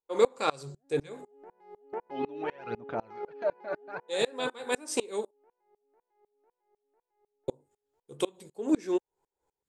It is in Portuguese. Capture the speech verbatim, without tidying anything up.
É o meu caso, entendeu? Ou não era, no caso. É, mas, mas, mas assim, eu... Eu tô como junto